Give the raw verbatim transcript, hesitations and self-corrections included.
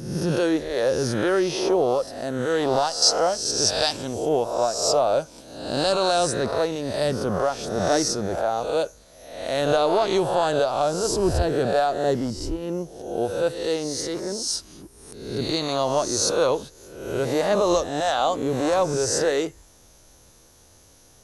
So it's very short and very light strokes, just back and forth like so. And that allows the cleaning pad to brush the base of the carpet. And uh, what you'll find at home, this will take about maybe ten or fifteen seconds, depending on what you spilt. But if you have a look now, you'll be able to see